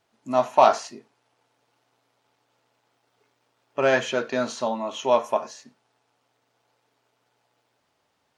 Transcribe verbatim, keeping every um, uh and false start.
na face. Preste atenção na sua face.